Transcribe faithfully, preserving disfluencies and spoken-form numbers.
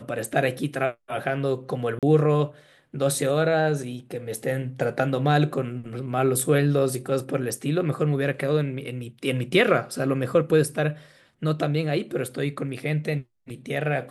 para estar aquí trabajando como el burro doce horas y que me estén tratando mal con malos sueldos y cosas por el estilo, mejor me hubiera quedado en mi, en mi, en mi tierra. O sea, a lo mejor puedo estar no tan bien ahí, pero estoy con mi gente en mi tierra